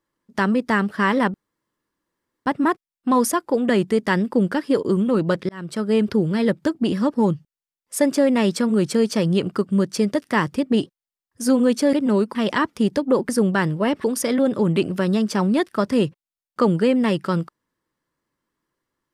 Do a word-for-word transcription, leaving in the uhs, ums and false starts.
tám mươi tám khá là bắt mắt, màu sắc cũng đầy tươi tắn cùng các hiệu ứng nổi bật làm cho game thủ ngay lập tức bị hớp hồn. Sân chơi này cho người chơi trải nghiệm cực mượt trên tất cả thiết bị. Dù người chơi kết nối hay app thì tốc độ dùng bản web cũng sẽ luôn ổn định và nhanh chóng nhất có thể. Cổng game này còn